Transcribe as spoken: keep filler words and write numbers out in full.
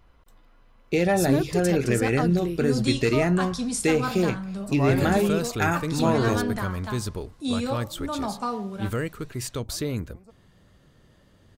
Era la hija del reverendo presbiteriano T G y de Mary A. Morrow. Become invisible, like light switches. You very quickly stop seeing them.